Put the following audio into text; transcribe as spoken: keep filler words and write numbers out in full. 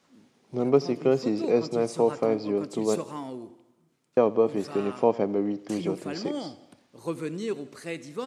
Number sequence is S nine four five zero two one. Date of birth is twenty-fourth February two thousand twenty-six. Revenir auprès d'Yvonne.